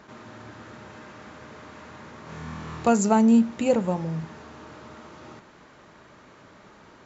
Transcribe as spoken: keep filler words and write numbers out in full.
позвони первому